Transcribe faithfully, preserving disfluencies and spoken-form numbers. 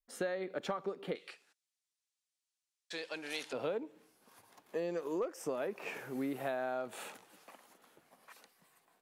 say, a chocolate cake. Underneath the hood. And it looks like we have